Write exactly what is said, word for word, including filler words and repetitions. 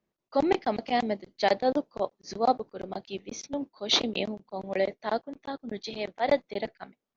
ކޮންމެ ކަމަކާއި މެދު ޖަދަލުކޮށް ޒުވާބު ކުރުމަކީ ވިސްނުން ކޮށި މީހުން ކޮށް އުޅޭ ތާކުން ތާކުނު ޖެހޭ ވަރަށް ދެރަ ކަމެއް